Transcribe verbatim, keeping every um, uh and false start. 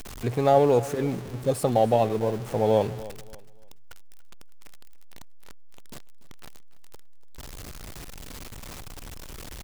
الاتنين عملوا فيلم مسلسل مع بعض برضه في رمضان.